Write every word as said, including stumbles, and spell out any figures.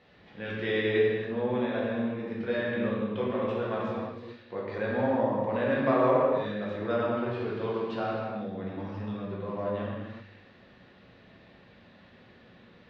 en el que de nuevo en el año dos mil veintitrés, en, el, en torno al ocho de marzo, pues queremos poner en valor eh, la figura de la mujer y sobre todo luchar, como venimos haciendo durante todos los años,